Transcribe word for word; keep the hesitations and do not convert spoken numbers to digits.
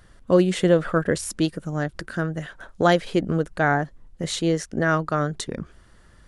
Oh, you should have heard her speak of the life to come, the life hidden with God that she is now gone to.